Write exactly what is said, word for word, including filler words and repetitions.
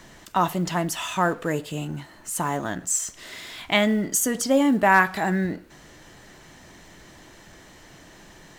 oftentimes heartbreaking silence. And so today I'm back. I'm